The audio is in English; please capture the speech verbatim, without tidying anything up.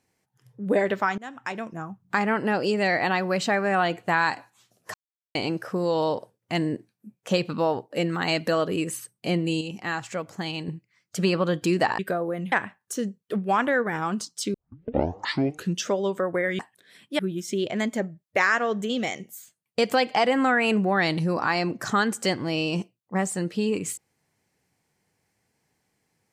Where to find them? I don't know. I don't know either. And I wish I were like that and cool and capable in my abilities in the astral plane to be able to do that. You go in, yeah, to wander around, to actual control over where you, yeah, who you see, and then to battle demons. It's like Ed and Lorraine Warren, who I am constantly, rest in peace,